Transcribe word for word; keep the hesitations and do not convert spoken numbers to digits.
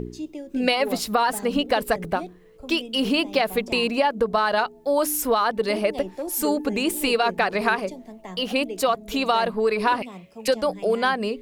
ਮੈਂ ਵਿਸ਼ਵਾਸ ਨਹੀਂ ਕਰ ਸਕਦਾ ਕਿ ਇਹ ਕੈਫੇਟੇਰੀਆ ਦੁਬਾਰਾ ਉਸ ਸਵਾਦ ਰਹਿਤ ਸੂਪ ਦੀ ਸੇਵਾ ਕਰ ਰਿਹਾ ਹੈ। ਇਹ ਚੌਥੀ ਵਾਰ ਹੋ ਰਿਹਾ ਹੈ ਜਦੋਂ ਉਹਨਾਂ ਨੇ